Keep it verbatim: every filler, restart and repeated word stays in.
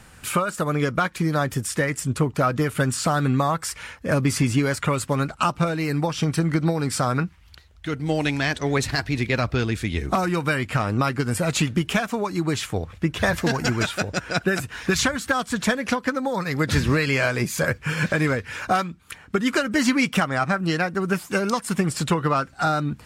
First, I want to go back to the United States and talk to our dear friend Simon Marks, L B C's U S correspondent, up early in Washington. Good morning, Simon. Good morning, Matt. Always happy to get up early for you. Oh, you're very kind. My goodness. Actually, be careful what you wish for. Be careful what you wish for. There's, the show starts at ten o'clock in the morning, which is really early. So, anyway. Um, but you've got a busy week coming up, haven't you? Now, there, there are lots of things to talk about. Um,